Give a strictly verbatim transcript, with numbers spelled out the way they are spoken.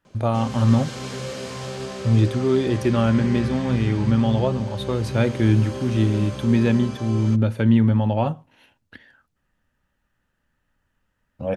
Pas un an. Donc j'ai toujours été dans la même maison et au même endroit. Donc en soi, c'est vrai que du coup, j'ai tous mes amis, toute ma famille au même endroit.